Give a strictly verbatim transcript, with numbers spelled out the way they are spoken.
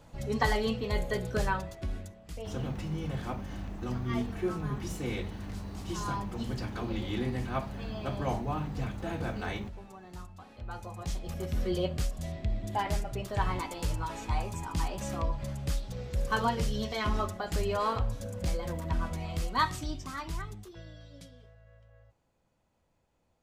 yun talaga yung tinadtad ko ngสำหรับที่นี่นะครับเรามีเครื่องมือพิเศษที่สั่งตรงมาจากเกาหลีเลยนะครับรับรองว่าอยากได้แบบไหนbago ko siya i-flip para mapinturahan natin yung ibang sides. Okay, so habang naghihintay ako magpatuyo, lalaro muna kami ni Maxi tsaka ni Hanky.